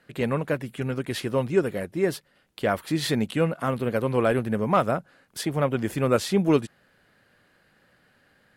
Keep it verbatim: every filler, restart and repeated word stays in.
κενών κατοικιών εδώ και σχεδόν δύο δεκαετίες και αυξήσεις ενοικίων άνω των εκατό δολαρίων την εβδομάδα, σύμφωνα με τον διευθύνοντα σύμβουλο της